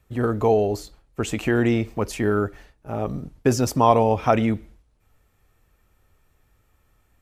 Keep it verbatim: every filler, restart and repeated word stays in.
your goals for security? What's your um, business model? How do you